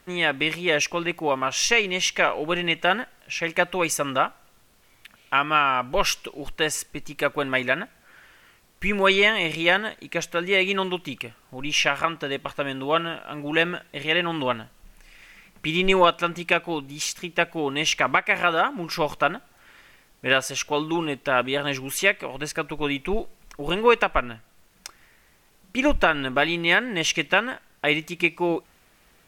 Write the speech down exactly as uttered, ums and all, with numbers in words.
berria eskoldeko ama sei neska oberenetan sailkatua izan da, ama bost urtez petikakoen mailan, Puy Moyen herrian ikastaldia egin ondotik, hori Charente departamenduan Angulem herriaren ondoan. Pirineo Atlantikako distritako neska bakarra da, multso hortan, beraz eskualdun eta biharnez guziak ordezkatuko ditu urrengo etapan. Pilotan balinean nesketan airetikeko